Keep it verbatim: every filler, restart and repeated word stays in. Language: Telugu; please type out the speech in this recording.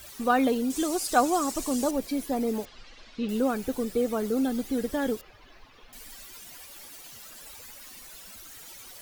వాళ్ళ ఇంట్లో స్టవ్ ఆపకుండా వచ్చేసానేమో. ఇల్లు అంటుకుంటే వాళ్ళు నన్ను తిడతారు.